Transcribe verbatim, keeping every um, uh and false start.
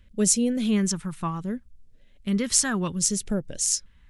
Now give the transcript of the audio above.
Was he in the hands of her father? And if so, what was his purpose?